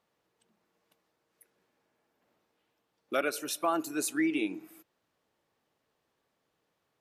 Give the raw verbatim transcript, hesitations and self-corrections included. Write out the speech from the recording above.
Let us respond to this reading.